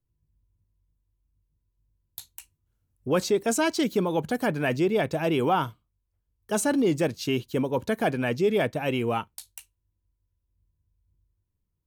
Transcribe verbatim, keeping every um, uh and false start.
Wace ƙasa ce ke makwabtaka da Najeriya ta Arewa? Ƙasar Nijar ce ke makwabtaka da Najeriya ta Arewa.